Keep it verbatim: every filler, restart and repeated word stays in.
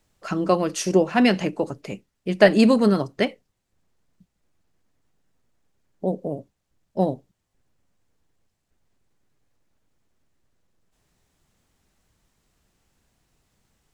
관광을 주로 하면 될 것 같아. 일단 이 부분은 어때? 어, 어, 어,